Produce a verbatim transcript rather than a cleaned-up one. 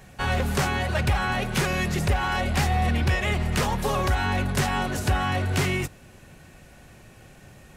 I felt like I could just die any minute. Going for a ride down the side.